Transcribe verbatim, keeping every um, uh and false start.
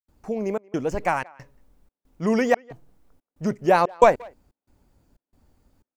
พรุ่งนี้มันหยุดราชการรู้หรือยังหยุดยาวด้วย